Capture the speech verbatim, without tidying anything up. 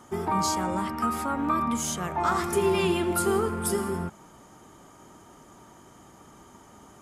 İnşallah kafama düşer. Ah dileğim tuttu.